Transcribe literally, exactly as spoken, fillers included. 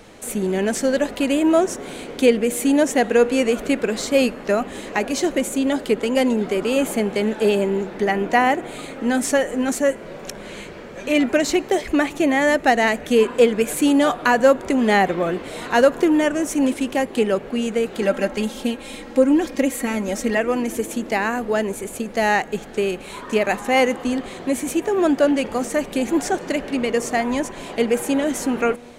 Nosotros queremos que el vecino se apropie de este proyecto. Aquellos vecinos que tengan interés en, ten, en plantar, nos, nos, el proyecto es más que nada para que el vecino adopte un árbol. Adopte un árbol significa que lo cuide, que lo protege por unos tres años. El árbol necesita agua, necesita este, tierra fértil, necesita un montón de cosas que en esos tres primeros años el vecino es un rol.